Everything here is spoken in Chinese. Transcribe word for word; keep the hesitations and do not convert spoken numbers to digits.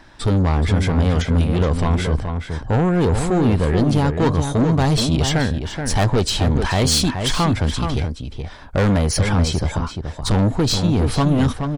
村晚上是没有什么娱乐方式的，偶尔有富裕的人家过个红白喜事才会请台戏唱上几天，而每次唱戏的话，总会吸引方圆